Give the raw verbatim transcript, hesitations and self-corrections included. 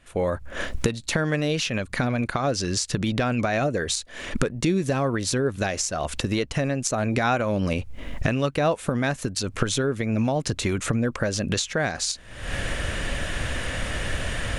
for the determination of common causes to be done by others, but do thou reserve thyself to the attendance on God only, and look out for methods of preserving the multitude from their present distress.